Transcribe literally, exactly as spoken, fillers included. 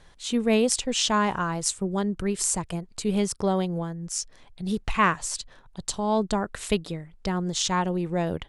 She raised her shy eyes for one brief second to his glowing ones, and he passed, a tall, dark figure, down the shadowy road.